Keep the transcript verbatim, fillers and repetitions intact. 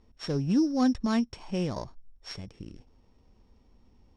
"So you want my tail," said he.